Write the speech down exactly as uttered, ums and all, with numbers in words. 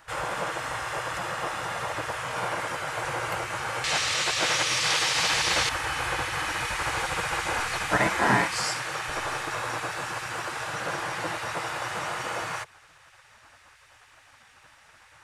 Pretty nice.